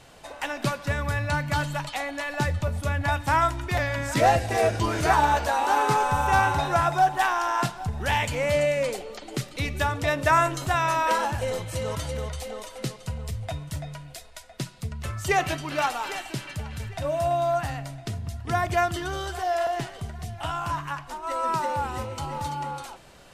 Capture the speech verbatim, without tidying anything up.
En el coche o en la casa, en el iPod suena también. Siete pulgadas, rabada, reggae y también danza. Siete pulgadas, oh, eh. Reggae music.